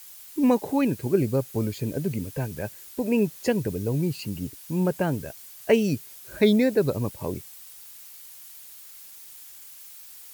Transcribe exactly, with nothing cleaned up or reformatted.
ꯃꯈꯣꯏꯅ ꯊꯣꯛꯍꯜꯂꯤꯕ ꯄꯣꯂꯨꯁꯟ ꯑꯗꯨꯒꯤ ꯃꯇꯥꯡꯗ ꯄꯨꯛꯅꯤꯡ ꯆꯪꯗꯕ ꯂꯧꯃꯤꯁꯤꯡꯒꯤ ꯃꯇꯥꯡꯗ ꯑꯩ ꯍꯩꯅꯗꯕ ꯑꯃ ꯐꯥꯎꯏ꯫